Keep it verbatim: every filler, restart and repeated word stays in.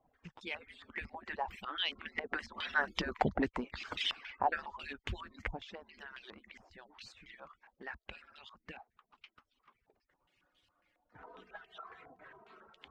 qui a eu le mot de la fin et nous avons besoin de compléter. Alors, euh, pour une prochaine euh, émission sur la peur de...